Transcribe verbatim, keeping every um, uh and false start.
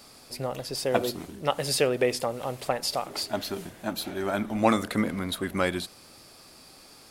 It's not necessarily absolutely. not necessarily based on, on plant stocks. Absolutely, absolutely. And one of the commitments we've made is